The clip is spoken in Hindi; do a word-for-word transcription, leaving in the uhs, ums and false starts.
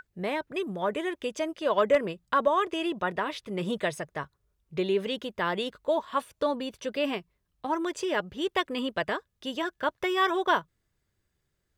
मैं अपने मॉड्यूलर किचन के ऑर्डर में अब और देरी बर्दाश्त नहीं कर सकता। डिलीवरी की तारीख को हफ्तों बीत चुके हैं और मुझे अभी तक नहीं पता कि यह कब तैयार होगा।